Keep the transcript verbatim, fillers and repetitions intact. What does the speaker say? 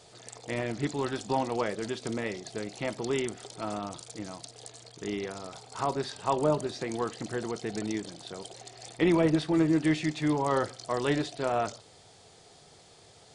and people are just blown away. They're just amazed. They can't believe, uh, you know, the uh, how this how well this thing works compared to what they've been using. So, anyway, just wanted to introduce you to our our latest. Uh,